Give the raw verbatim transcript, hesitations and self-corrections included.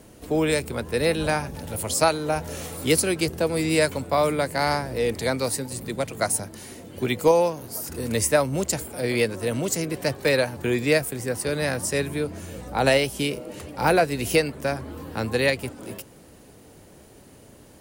pública, hay que mantenerla, reforzarla, y eso es lo que estamos hoy día con Pablo acá eh, entregando doscientas ochenta y cuatro casas. Curicó, eh, necesitamos muchas viviendas, tenemos muchas listas de espera, pero hoy día felicitaciones al Servio, a la E G I, a la dirigente Andrea, que